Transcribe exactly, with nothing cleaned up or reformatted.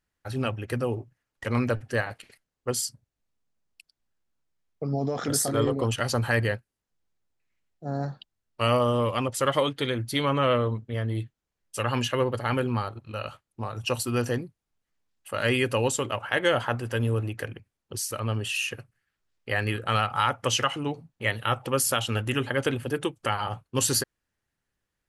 عايزينه قبل كده والكلام ده بتاعك يعني. بس الموضوع خلص بس على ايه العلاقة بقى؟ مش أحسن حاجة يعني. اه. فأنا بصراحة قلت للتيم أنا يعني بصراحة مش حابب أتعامل مع ال- مع الشخص ده تاني. فأي تواصل أو حاجة حد تاني هو اللي يكلم. بس أنا مش يعني أنا قعدت أشرح له يعني قعدت بس عشان أديله الحاجات اللي فاتته بتاع نص ساعة.